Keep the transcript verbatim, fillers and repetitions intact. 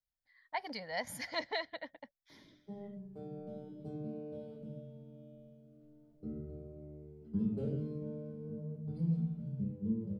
I can do this.